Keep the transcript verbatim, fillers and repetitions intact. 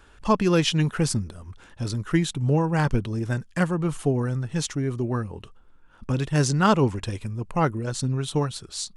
Population in Christendom has increased more rapidly than ever before in the history of the world, but it has not overtaken the progress in resources.